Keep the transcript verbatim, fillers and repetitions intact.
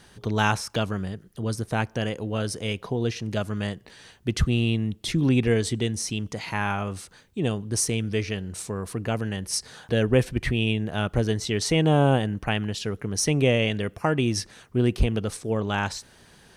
the last government was the fact that it was a coalition government between two leaders who didn't seem to have, you know, the same vision for, for governance. The rift between uh, President Sirisena and Prime Minister Wickremesinghe and their parties really came to the fore last